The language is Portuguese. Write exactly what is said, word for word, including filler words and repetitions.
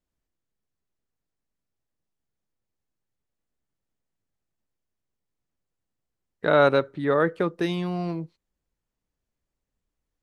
Cara, pior que eu tenho.